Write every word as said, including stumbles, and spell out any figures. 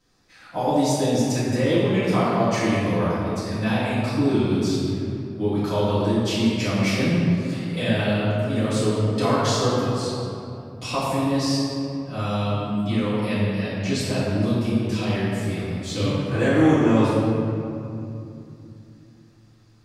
All these things. Today, we're going to talk about treating lower eyelids, and that includes what we call the lid-cheek junction. And, you know, so dark circles, puffiness, um, you know, and, and just that looking tired feeling. So, but everyone knows